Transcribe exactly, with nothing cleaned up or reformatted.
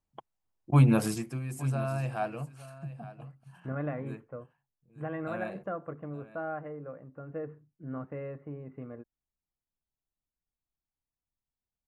Uy, no sé si tuviste esa de Halo. No me la he De- visto. de- Dale, no me la he ahora, visto porque me gusta Halo, entonces no sé si, si me